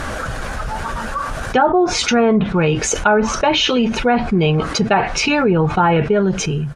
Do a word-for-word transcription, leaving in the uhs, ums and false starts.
Double-strand breaks are especially threatening to bacterial viability.